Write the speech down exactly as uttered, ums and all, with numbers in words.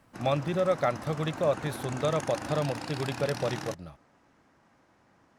ମନ୍ଦିରର କାନ୍ଥଗୁଡ଼ିକ ଅତି ସୁନ୍ଦର ପଥର ମୂର୍ତ୍ତିଗୁଡ଼ିକରେ ପରିପୂର୍ଣ୍ଣ ।